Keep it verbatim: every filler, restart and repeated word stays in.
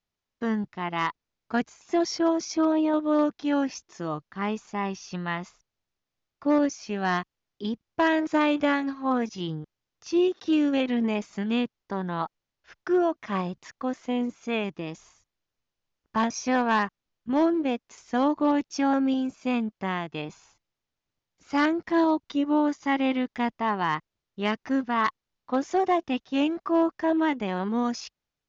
分から骨粗鬆症予防教室を開催します。講師は一般財団法人地域ウェルネスネットの福岡悦子先生です。場所は紋別総合町民センターです。参加を希望される方は役場、子育て健康課までお申し